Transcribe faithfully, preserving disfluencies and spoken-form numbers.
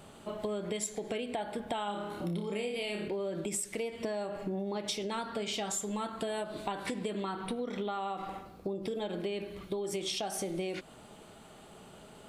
descoperit atâta durere discretă, măcinată și asumată atât de matur la un tânăr de douăzeci și șase de